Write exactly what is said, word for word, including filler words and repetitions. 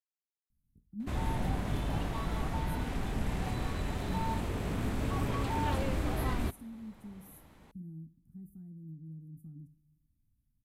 high-fiving everybody in Farmers.